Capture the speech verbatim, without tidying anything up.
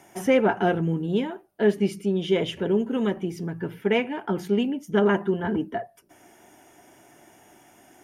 La seva harmonia es distingeix per un cromatisme que frega els límits de l'atonalitat.